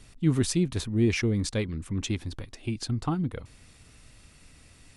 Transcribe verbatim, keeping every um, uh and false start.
You've received a reassuring statement from Chief Inspector Heat some time ago.